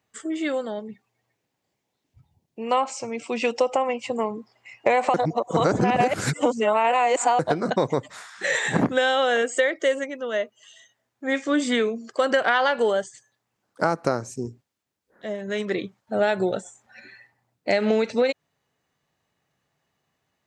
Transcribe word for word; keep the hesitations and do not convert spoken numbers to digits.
Fugiu o nome. Nossa, me fugiu totalmente o nome. Eu ia falar Araia Salva. Não. Não, é certeza que não é. Me fugiu. Quando eu... Alagoas. Ah, tá, sim. É, lembrei. Alagoas. É muito bonito.